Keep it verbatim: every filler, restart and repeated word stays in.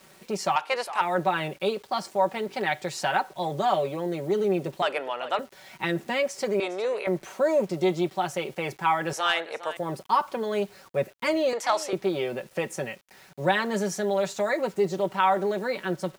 socket is powered by an eight plus four pin connector setup, although you only really need to plug in one of them. And thanks to the new improved Digi Plus eight phase power design, it performs optimally with any Intel C P U that fits in it. RAM is a similar story with digital power delivery and support